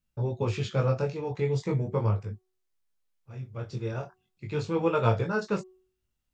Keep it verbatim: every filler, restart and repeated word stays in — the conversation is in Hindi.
तो वो कोशिश कर रहा था कि वो केक उसके मुंह पे मार दे। भाई बच गया, क्योंकि उसमें वो लगाते हैं ना आजकल